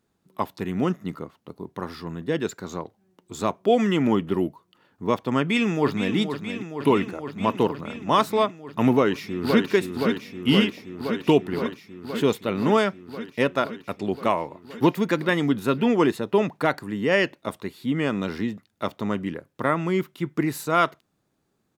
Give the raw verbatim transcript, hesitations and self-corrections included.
авторемонтников, такой прожженный дядя, сказал: запомни, мой друг, в автомобиль можно лить можно, только можно, моторное можно, масло, можно, омывающую можно, жидкость жидкость и жидкость, топливо. Жидкость, Все остальное жидкость, это жидкость, от лукавого. Вот вы когда-нибудь задумывались о том, как влияет автохимия на жизнь автомобиля? Промывки, присадки.